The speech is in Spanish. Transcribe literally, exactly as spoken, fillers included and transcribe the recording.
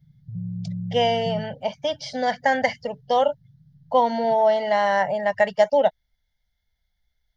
que Stitch no es tan destructor como en la, en la caricatura.